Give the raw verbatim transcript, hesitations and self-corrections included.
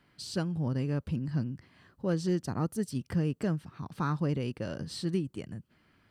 生活的一个平衡，或者是找到自己可以更好发挥的一个施力点呢？